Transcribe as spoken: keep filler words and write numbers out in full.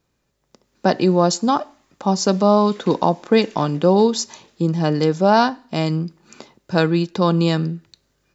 but it was not possible to operate on those in her liver and peritoneum